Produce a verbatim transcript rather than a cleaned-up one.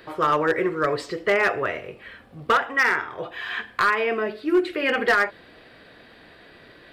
flour and roast it that way. But now, I am a huge fan of Doctor